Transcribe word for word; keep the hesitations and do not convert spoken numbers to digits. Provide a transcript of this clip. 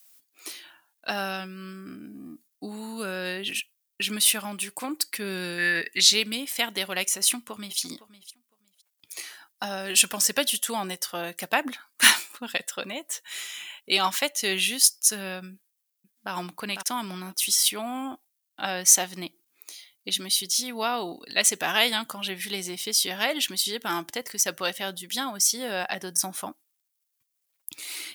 Hem, où, heu, j je me suis rendu compte que j'aimais faire des relaxations pour mes filles. Heu, je pensais pas du tout en être, heu, capable, pour être honnête et en fait, heu, juste, hem, bah, en me connectant à mon intuition, heu, ça venait et je me suis dit: «Waouh!» là, c'est pareil, hein, quand j'ai vu les effets sur elles, je me suis dit: «Ben, peut-être que ça pourrait faire du bien aussi, heu, à d'autres enfants».